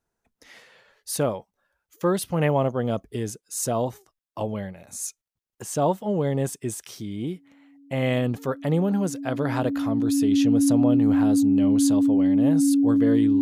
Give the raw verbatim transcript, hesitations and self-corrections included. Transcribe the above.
So first point I want to bring up is self-awareness. Self-awareness is key. And for anyone who has ever had a conversation with someone who has no self-awareness or very